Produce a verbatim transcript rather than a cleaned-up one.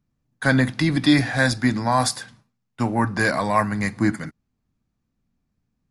Connectivity has been lost toward the alarming equipment.